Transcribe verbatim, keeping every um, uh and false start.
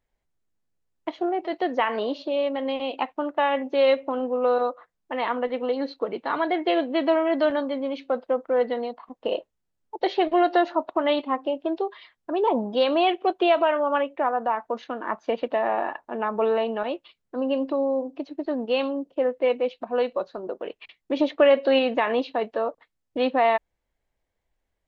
আসলে তুই তো জানিস সে মানে এখনকার যে ফোনগুলো মানে আমরা যেগুলো ইউজ করি, তো আমাদের যে যে ধরনের দৈনন্দিন জিনিসপত্র প্রয়োজনীয় থাকে, তো সেগুলো তো সব ফোনেই থাকে। কিন্তু আমি না গেমের প্রতি আবার আমার একটু আলাদা আকর্ষণ আছে, সেটা না বললেই নয়। আমি কিন্তু কিছু কিছু গেম খেলতে বেশ ভালোই পছন্দ করি। বিশেষ করে তুই জানিস হয়তো ফ্রি ফায়ার।